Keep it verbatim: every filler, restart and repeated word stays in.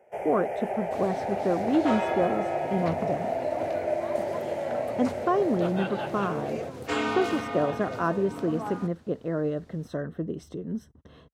support to progress with their reading skills in academics. And finally, number five, social skills are obviously a significant area of concern for these students.